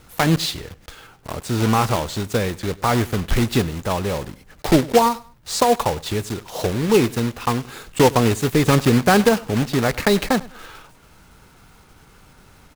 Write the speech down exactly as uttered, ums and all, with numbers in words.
番茄啊，这是Marta老师在这个八月份推荐的一道料理。苦瓜烧烤茄子红味噌汤，做法也是非常简单的，我们一起来看一看。